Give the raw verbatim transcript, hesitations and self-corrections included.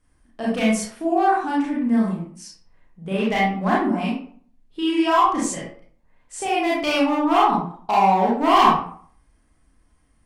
against four hundred millions. They bent one way, he the opposite, saying that they were wrong, all wrong.